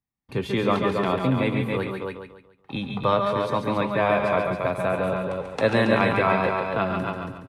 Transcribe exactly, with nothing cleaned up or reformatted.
Because she was on discount, I think maybe for like, like eight bucks or something like that, so I could pass that up. And then I got um,